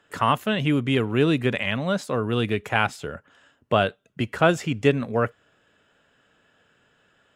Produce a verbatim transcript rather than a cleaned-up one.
confident he would be a really good analyst or a really good caster. But because he didn't work